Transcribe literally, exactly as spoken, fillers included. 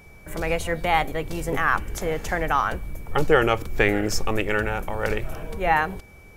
From, I guess, your bed, you like use an app to turn it on. Aren't there enough things on the internet already? Yeah.